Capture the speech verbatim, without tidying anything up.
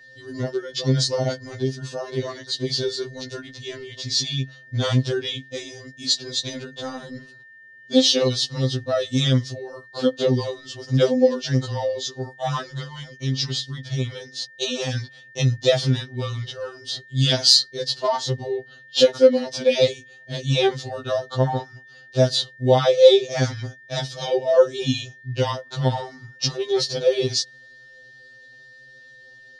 You remember to join us live Monday through Friday on X Spaces at one thirty p m U T C, nine thirty a m Eastern Standard Time. This show is sponsored by E M four Crypto Loans with no margin calls or ongoing interest repayments and indefinite loan terms. Yes, it's possible. Check them out today at E M four dot com. That's Y A M F O R E dot com. Joining us today is